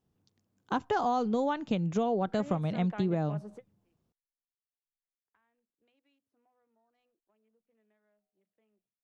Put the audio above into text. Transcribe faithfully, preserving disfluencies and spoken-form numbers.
After all, no one can draw water from an empty well. And maybe tomorrow morning when you look in the mirror, you think,